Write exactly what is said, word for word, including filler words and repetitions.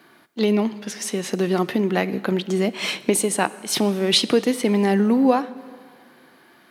Les noms, parce que c'est, ça devient un peu une blague, comme je disais. Mais c'est ça. Si on veut chipoter, c'est Mena Lua.